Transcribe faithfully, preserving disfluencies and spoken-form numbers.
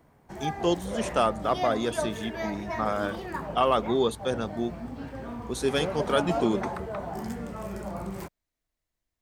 em todos os estados, da Bahia, Sergipe, na Alagoas, Pernambuco, você vai encontrar de tudo.